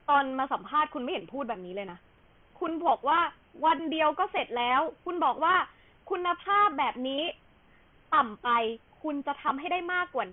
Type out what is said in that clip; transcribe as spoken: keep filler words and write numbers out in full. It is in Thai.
ตอนมาสัมภาษณ์คุณไม่เห็นพูดแบบนี้เลยนะคุณบอกว่าวันเดียวก็เสร็จแล้วคุณบอกว่าคุณภาพแบบนี้ต่ำไปคุณจะทำให้ได้มากกว่า